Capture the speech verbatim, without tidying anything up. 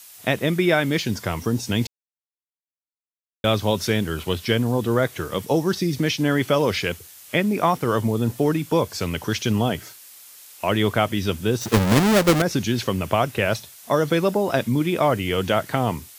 At M B I Missions Conference nineteen Oswald Sanders was General Director of Overseas Missionary Fellowship and the author of more than forty books on the Christian life. Audio copies of this and many other messages from the podcast are available at moody audio dot com.